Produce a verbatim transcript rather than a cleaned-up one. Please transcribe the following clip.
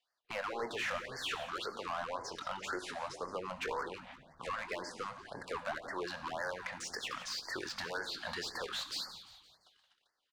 and only to shrug his shoulders at the violence and untruthfulness of the majority, vote against them, and go back to his admiring constituents, to his dinners and his toasts.